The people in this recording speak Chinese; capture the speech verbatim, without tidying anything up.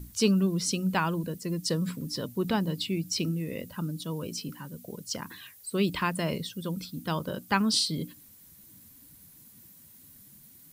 进入新大陆的这个征服者不断的去侵略他们周围其他的国家，所以他在书中提到的当时